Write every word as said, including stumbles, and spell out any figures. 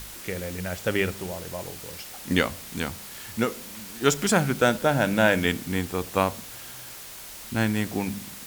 liikkeelle, eli näistä virtuaalivaluutoista. Joo, joo. No, jos pysähdytään tähän näin, niin, niin tota, näin niin kuin